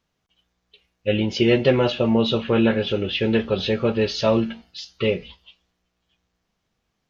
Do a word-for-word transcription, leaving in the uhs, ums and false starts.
El incidente más famoso fue la resolución del Consejo de Sault Ste.